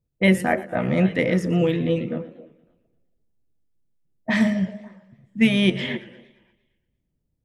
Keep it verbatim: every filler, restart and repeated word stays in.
Exactamente, es muy lindo. Sí,